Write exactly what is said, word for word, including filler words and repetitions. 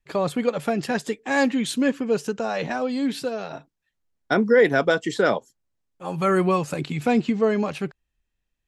Cast. We've got a fantastic Andrew Smith with us today. How are you, sir? I'm great. How about yourself? I'm very well, thank you. Thank you very much for